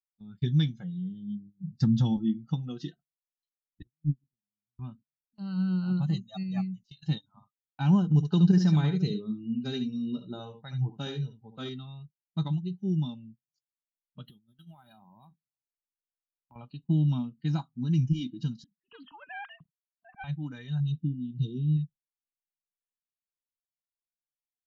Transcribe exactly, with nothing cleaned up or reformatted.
ờ, khiến mình phải trầm trồ vì không đâu chị ạ. Đúng không? Ờ, có thể đẹp đẹp thì chị có thể à đúng rồi, một công thuê xe máy có thể gia đình lượn lờ quanh Hồ Tây. Hồ Tây nó nó có một cái khu mà mà kiểu người nước ngoài ở, hoặc là cái khu mà cái dọc Nguyễn Đình Thi cái trường hai khu đấy là những khu mình thấy